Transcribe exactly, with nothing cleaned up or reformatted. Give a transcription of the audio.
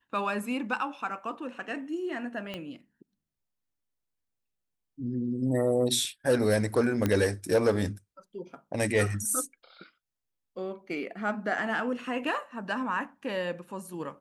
فوازير بقى وحركات والحاجات دي انا تمام يعني. ماشي، حلو يعني كل المجالات، يلا بينا. مفتوحة. انا جاهز. اوكي، هبدأ انا اول حاجة هبدأها معاك آه، بفزورة.